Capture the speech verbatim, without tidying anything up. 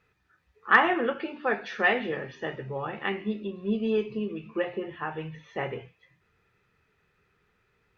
"I am looking for treasure," said the boy, and he immediately regretted having said it.